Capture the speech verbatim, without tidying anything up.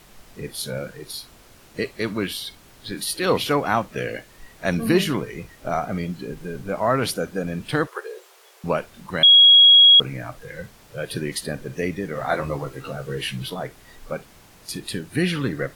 It's uh, it's it, it was it's still so out there, and mm-hmm. visually, uh, I mean, the the artists that then interpreted what Grant was putting out there uh, to the extent that they did, or I don't know what the collaboration was like, but to to visually represent